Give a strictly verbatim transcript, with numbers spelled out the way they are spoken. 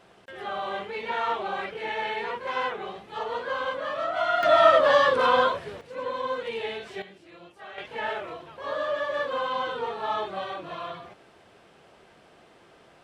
Lord, we now are gay apparel, la la la la la la la, through the ancient Yuletide carol, la la la la la la la la.